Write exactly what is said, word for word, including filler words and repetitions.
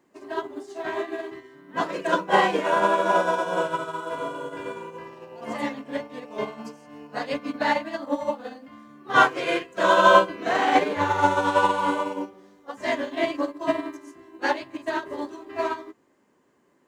dag moet schuilen, mag ik dan bij jou? Als er een clubje komt waar ik niet bij wil horen, mag ik dan bij jou? Als er een regel komt waar ik niet aan voldoen kan,